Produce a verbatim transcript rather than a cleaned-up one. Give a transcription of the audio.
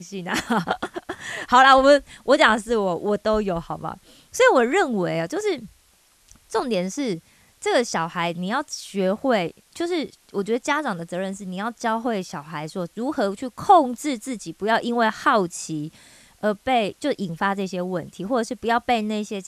心啊。好啦，我们我讲的是我我都有，好吗？所以我认为啊，就是重点是这个小孩你要学会，就是我觉得家长的责任是你要教会小孩说如何去控制自己，不要因为好奇而被就引发这些问题，或者是不要被那些